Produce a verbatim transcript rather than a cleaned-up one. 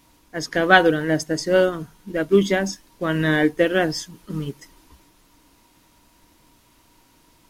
Excavar durant l'estació de pluges, quan el terra és humit.